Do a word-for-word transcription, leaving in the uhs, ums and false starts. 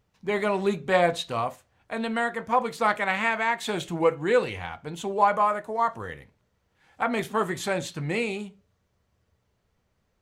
they're going to leak bad stuff, and the American public's not going to have access to what really happened, so why bother cooperating? That makes perfect sense to me.